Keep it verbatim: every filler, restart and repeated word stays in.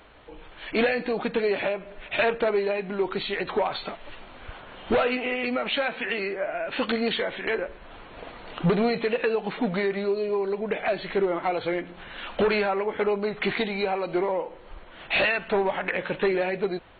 إلى أنت وكتغي حب حب تابع إلهي بالله كشيعد كواسطة وإمام شافعي فقهي شافعي بدوين تلحظ قفكو غيريو لغو دحاسي كرو maxaa sameyn qoriyaha lagu xidho meedka kaliya la diro xeebta waxa dhici karta ilaahay dad